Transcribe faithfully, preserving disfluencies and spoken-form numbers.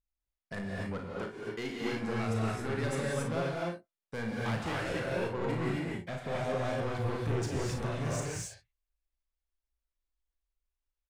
and what eight wins in the last thirty or something like that, then I take it over O D B. F Y I was P S four.